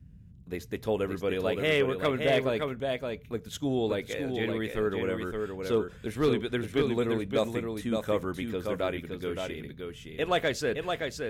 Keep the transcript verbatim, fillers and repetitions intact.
They they told everybody they, they told like, everybody, hey, we're coming like, back, hey, we're like coming back, like like the school, like, like school, January third like, or whatever. Or whatever. So there's really so there's, there's been really, literally there's been nothing literally to nothing cover because they're not even negotiating. Negotiating. And like I said, and like I said.